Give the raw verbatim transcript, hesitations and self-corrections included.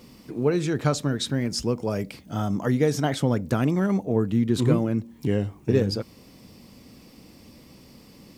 What does your customer experience look like? Um, are you guys an actual like dining room, or do you just mm-hmm. go in? Yeah, it yeah. is.